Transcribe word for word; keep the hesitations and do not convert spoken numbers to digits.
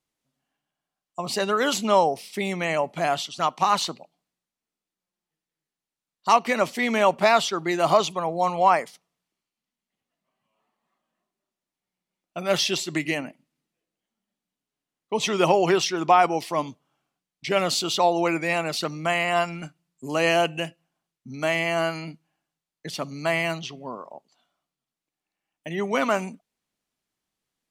I'm saying there is no female pastor. It's not possible. How can a female pastor be the husband of one wife? And that's just the beginning. Go through the whole history of the Bible from Genesis all the way to the end. It's a man-led man. It's a man's world. And you women,